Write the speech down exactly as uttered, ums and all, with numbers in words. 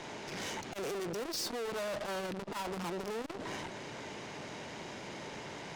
En in de dienst horen uh, bepaalde handelingen.